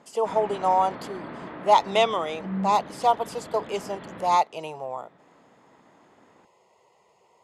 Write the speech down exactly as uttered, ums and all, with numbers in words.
still holding on to that memory that San Francisco isn't that anymore.